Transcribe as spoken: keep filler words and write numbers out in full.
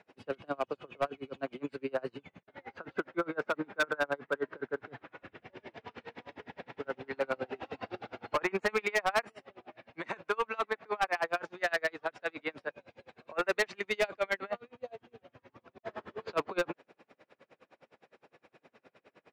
चलते हैं वापस ससुराल की अपना गेम्स भी आज ही सब छुट्टी हो गया, सब कर रहा है भाई परेड कर करके पूरा भीड़ लगा हुआ है। और इनसे भी लिए हर्ष, मैं दो ब्लॉग में तू आ रहा है, आज हर्ष भी आएगा, इस हर्ष का भी गेम्स है। ऑल द बेस्ट लिख दीजिए कमेंट में सबको।